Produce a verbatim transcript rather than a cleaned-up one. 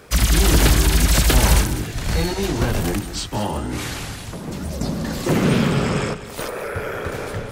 Enemy Revenant spawned.